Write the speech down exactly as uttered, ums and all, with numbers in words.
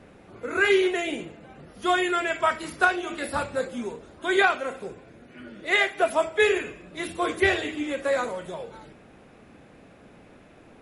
रही नहीं जो इन्होंने पाकिस्तानियों के साथ न की हो। तो याद रखो, एक दफा फिर इसको जेल के लिए तैयार हो जाओ।